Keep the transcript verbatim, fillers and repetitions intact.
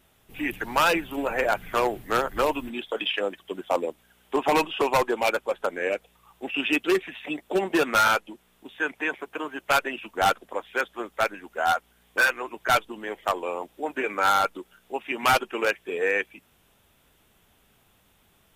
Isso é mais uma reação, né? Não do ministro Alexandre que estou me falando. Estou falando do senhor Valdemar da Costa Neto, um sujeito, esse sim, condenado, com sentença transitada em julgado, com processo transitado em julgado, né? no, no caso do Mensalão, condenado, confirmado pelo S T F.